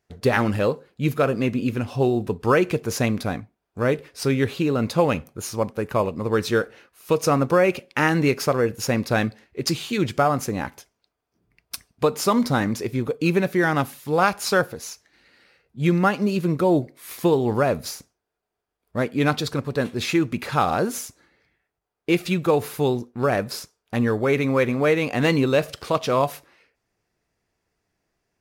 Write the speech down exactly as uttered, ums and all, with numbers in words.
downhill, you've got to maybe even hold the brake at the same time, right? So you're heel and toeing. This is what they call it. In other words, your foot's on the brake and the accelerator at the same time. It's a huge balancing act. But sometimes, if you even if you're on a flat surface, you mightn't even go full revs, right? You're not just going to put down the shoe, because if you go full revs and you're waiting, waiting, waiting, and then you lift, clutch off,